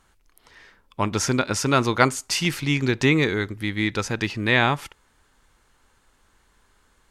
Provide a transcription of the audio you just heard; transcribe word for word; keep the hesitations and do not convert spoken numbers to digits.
Und es sind, es sind dann so ganz tief liegende Dinge irgendwie, wie, dass er dich nervt.